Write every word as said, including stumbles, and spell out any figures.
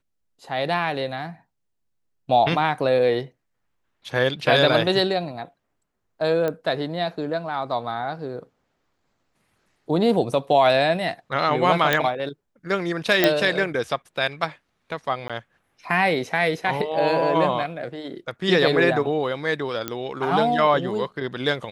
ใช้ได้เลยนะเหมาะหึมากเลยใช้แต่ใช้อะไรแต่มันไม่ใช่เรื่องอย่างนั้นเออแต่ทีเนี้ยคือเรื่องราวต่อมาก็คืออุ้ยนี่ผมสปอยแล้วนะเนี่ยเอาเอาหรือว่าสว่ามายังปอยได้เรื่องนี้มันใช่เอใช่เรื่อง อ The Substance ป่ะถ้าฟังมาใช่ใช่ใช่อ๋อเออเออเรื่องนั้นแหละพี่แต่พี่พี่อะยังไม่ได้ดูเคยดูยังยังไม่ได้ดูแต่รู้รู้เอ้าเรื่องย่ออยู่อุ้ยก็คือเป็นเรื่องของ